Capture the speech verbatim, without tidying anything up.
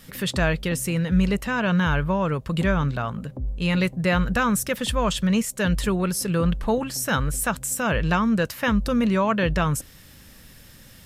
förstärker sin militära närvaro på Grönland. Enligt den danska försvarsministern Troels Lund Poulsen satsar landet femton miljarder danska